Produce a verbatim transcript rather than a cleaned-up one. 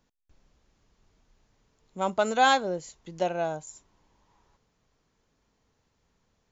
вам понравилось пидарас